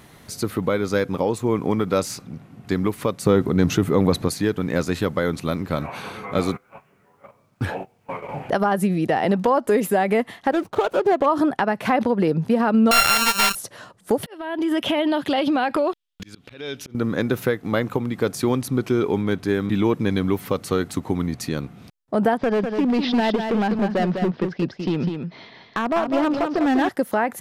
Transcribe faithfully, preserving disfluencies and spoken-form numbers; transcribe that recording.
Für beide Seiten rausholen, ohne dass dem Luftfahrzeug und dem Schiff irgendwas passiert und er sicher bei uns landen kann. Also da war sie wieder. Eine Borddurchsage hat uns kurz unterbrochen, aber kein Problem. Wir haben neu angesetzt. Wofür waren diese Kellen noch gleich, Marco? Diese Pedals sind im Endeffekt mein Kommunikationsmittel, um mit dem Piloten in dem Luftfahrzeug zu kommunizieren. Und das hat er ziemlich schneidig gemacht mit seinem Flugbetriebsteam. Aber wir haben trotzdem mal nachgefragt,